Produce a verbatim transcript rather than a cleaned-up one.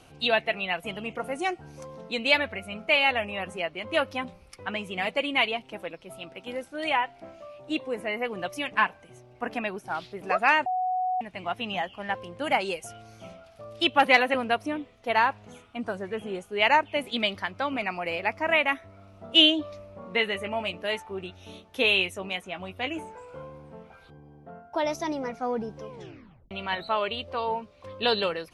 iba a terminar siendo mi profesión. Y un día me presenté a la Universidad de Antioquia, a medicina veterinaria, que fue lo que siempre quise estudiar, y puse de segunda opción artes, porque me gustaban pues las artes, no tengo afinidad con la pintura y eso. Y pasé a la segunda opción, que era artes. Entonces decidí estudiar artes y me encantó, me enamoré de la carrera y desde ese momento descubrí que eso me hacía muy feliz. ¿Cuál es tu animal favorito? Mi animal favorito, los loros.